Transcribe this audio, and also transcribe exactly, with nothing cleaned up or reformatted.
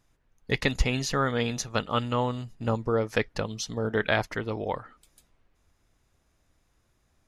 It contains the remains of an unknown number of victims murdered after the war.